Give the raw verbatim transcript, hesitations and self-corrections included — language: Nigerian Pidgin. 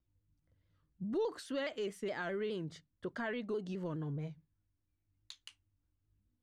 Books wey Ese arrange to carry go give Onome.